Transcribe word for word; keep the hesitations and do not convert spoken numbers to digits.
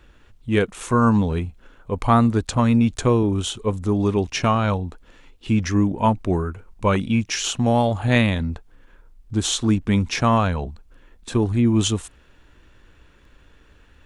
Yet firmly upon the tiny toes of the little child he drew upward by each small hand the sleeping child, till he was a